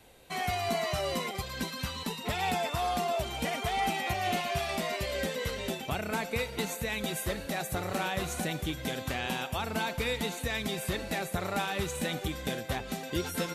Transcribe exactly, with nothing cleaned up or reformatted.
Arrakı isteğini sirte saray sen kikirte. Arrakı isteğini sirte saray sen kikirte.